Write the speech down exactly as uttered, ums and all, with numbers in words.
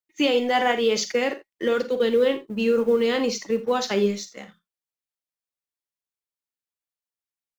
Polizia indarrari esker lortu genuen bihurgunean istripua saihestea.